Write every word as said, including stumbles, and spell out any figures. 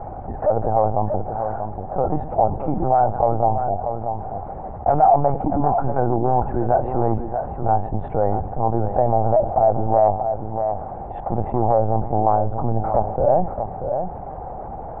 It's got to be horizontal. So at this point, keep the lines horizontal. And that will make it look as though the water is actually nice and straight. And I'll do the same over that side as well. Just put a few horizontal lines coming across there.